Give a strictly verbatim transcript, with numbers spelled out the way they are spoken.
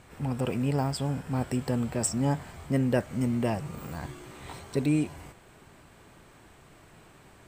motor ini langsung mati dan gasnya nyendat-nyendat. Nah, jadi